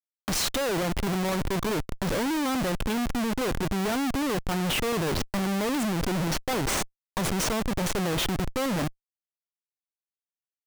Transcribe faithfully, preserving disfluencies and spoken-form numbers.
A stir went through the mournful group, as only Randall came through the wood with a young boy upon his shoulders and amazement in his face, as he saw the desolation before him.